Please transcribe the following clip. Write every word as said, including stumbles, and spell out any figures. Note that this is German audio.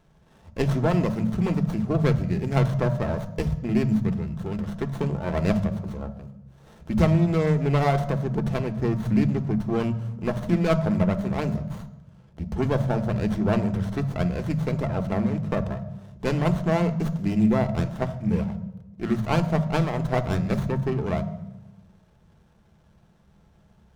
A G eins sind fünfundsiebzig hochwertige Inhaltsstoffe aus echten Lebensmitteln zur Unterstützung eurer Nährstoffversorgung. Vitamine, Mineralstoffe, Botanicals, lebende Kulturen und noch viel mehr kommen dabei zum Einsatz. Die Pulverform von A G eins unterstützt eine effiziente Aufnahme im Körper, denn manchmal ist weniger einfach mehr. Ihr löst einfach einmal am Tag einen Messlöffel oder